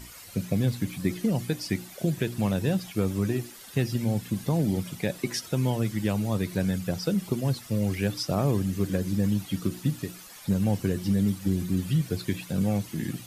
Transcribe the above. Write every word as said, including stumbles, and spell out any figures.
je comprends bien ce que tu décris. En fait, c'est complètement l'inverse. Tu vas voler quasiment tout le temps, ou en tout cas extrêmement régulièrement avec la même personne. Comment est-ce qu'on gère ça au niveau de la dynamique du cockpit et finalement un peu la dynamique de, de vie, parce que finalement tu